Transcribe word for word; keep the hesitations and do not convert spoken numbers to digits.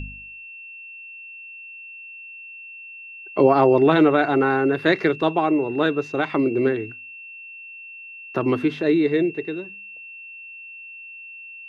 والله انا را- انا انا فاكر طبعا والله، بس رايحه من دماغي. طب ما فيش اي هنت كده؟